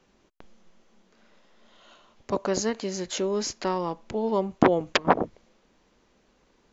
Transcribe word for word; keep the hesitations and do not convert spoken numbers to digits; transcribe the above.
показать из за чего стала полом помпа